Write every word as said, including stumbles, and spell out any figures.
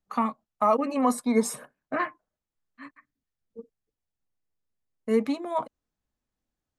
か、あ、ウニも好きです。エビも